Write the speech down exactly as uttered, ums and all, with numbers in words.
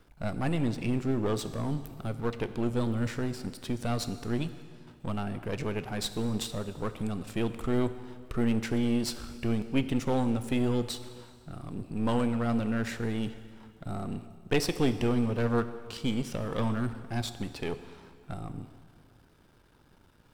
Uh, my name is Andrew Rosenbaum. I've worked at Blueville Nursery since two thousand three, when I graduated high school and started working on the field crew, pruning trees, doing weed control in the fields, um, mowing around the nursery, um, basically doing whatever Keith, our owner, asked me to. Um,